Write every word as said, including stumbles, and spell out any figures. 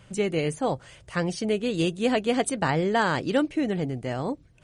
문제에 대해서 당신에게 얘기하게 하지 말라 이런 표현을 했는데요.